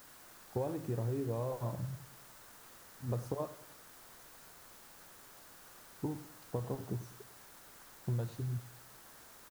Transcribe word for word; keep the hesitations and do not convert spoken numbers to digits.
كواليتي رهيبة اه. بس هو شوف بطاطس الماشين